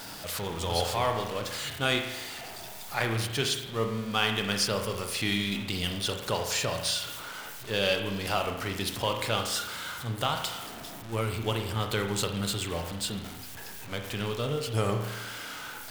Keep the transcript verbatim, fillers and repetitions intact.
It was awful. It was horrible to watch. Now, I was just reminding myself of a few names of golf shots uh, when we had on previous podcasts, and that, where he, what he had there was a Missus Robinson. Mike, do you know what that is? No.